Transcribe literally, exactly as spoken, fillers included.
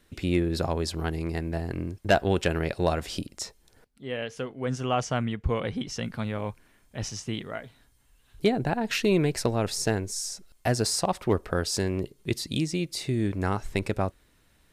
C P U is always running, and then that will generate a lot of heat. Yeah, so when's the last time you put a heatsink on your S S D, right? Yeah, that actually makes a lot of sense. As a software person, it's easy to not think about